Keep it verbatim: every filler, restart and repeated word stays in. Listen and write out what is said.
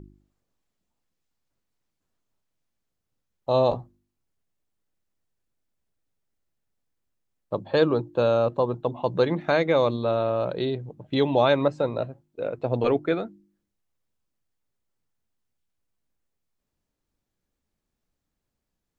اه. طب حلو انت. طب انت محضرين حاجة ولا ايه؟ في يوم معين مثلا هت- تحضروه كده؟